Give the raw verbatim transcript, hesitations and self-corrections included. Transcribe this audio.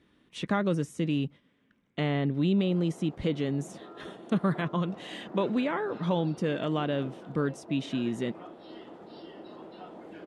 Chicago's a city, and we mainly see pigeons around, but we are home to a lot of bird species. And